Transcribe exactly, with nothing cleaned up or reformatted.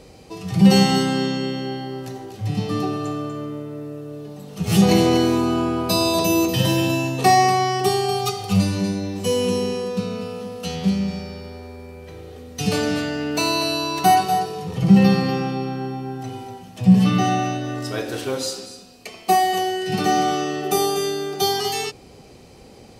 Zweiter Schluss.